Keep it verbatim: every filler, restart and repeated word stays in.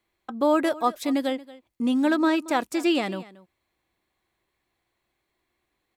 Board ഓപ്ഷനുകൾ നിങ്ങളുമായി ചർച്ച ചെയ്യാനോ?